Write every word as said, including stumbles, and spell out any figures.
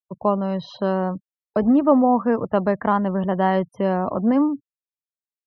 виконуєш одні вимоги, у тебе екрани виглядають одним